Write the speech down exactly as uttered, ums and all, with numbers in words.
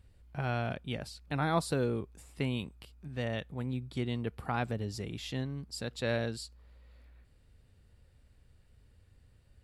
Uh, yes. And I also think that when you get into privatization, such as